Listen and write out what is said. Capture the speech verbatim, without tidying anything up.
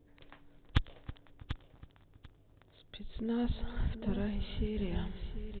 спецназ вторая серия